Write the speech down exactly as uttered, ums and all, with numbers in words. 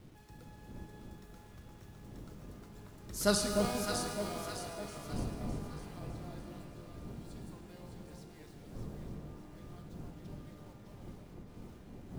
ਸਤਿ ਸ਼੍ਰੀ ਅਕਾਲ।